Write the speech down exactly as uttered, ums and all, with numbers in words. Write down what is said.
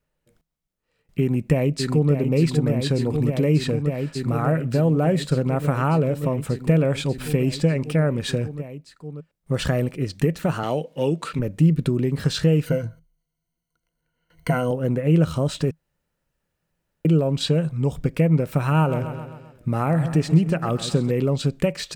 In die tijd konden de meeste mensen nog niet lezen, maar wel luisteren naar verhalen van vertellers op feesten en kermissen. Waarschijnlijk is dit verhaal ook met die bedoeling geschreven. Karel en de Elegast is Nederlandse, nog bekende verhalen, maar het is niet de oudste Nederlandse tekst